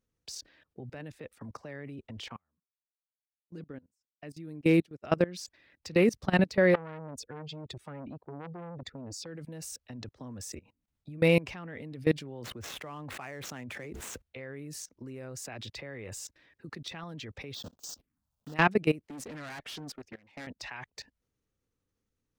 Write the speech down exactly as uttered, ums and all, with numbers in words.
will benefit from clarity and charm. Librans, as you engage with others, today's planetary alignments urge you to find equilibrium between assertiveness and diplomacy. You may encounter individuals with strong fire sign traits, Aries, Leo, Sagittarius, who could challenge your patience. Navigate these interactions with your inherent tact